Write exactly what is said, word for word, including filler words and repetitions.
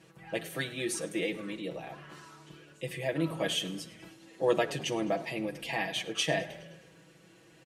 like free use of the Ava Media Lab. If you have any questions or would like to join by paying with cash or check,